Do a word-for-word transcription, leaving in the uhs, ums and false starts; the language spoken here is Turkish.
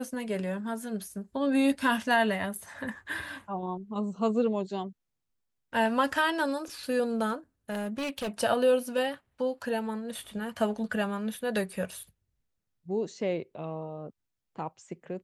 Sorusuna geliyorum. Hazır mısın? Bunu büyük harflerle yaz. Tamam. haz- hazırım hocam. E, makarnanın suyundan e, bir kepçe alıyoruz ve bu kremanın üstüne, tavuklu kremanın üstüne döküyoruz. Bu şey aa, top secret